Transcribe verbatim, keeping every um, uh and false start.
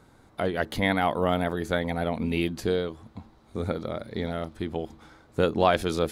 I, I can't outrun everything, and I don't need to. That, uh, you know, people, that life is a